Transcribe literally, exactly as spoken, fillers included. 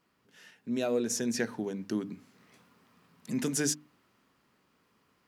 en mi adolescencia, juventud. Entonces,